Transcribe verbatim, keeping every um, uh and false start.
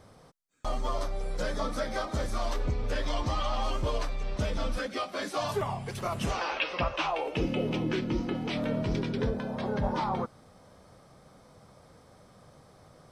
They gon' take your face off. They gon' rumble. They gon' take your face off. It's about drive. It's about power.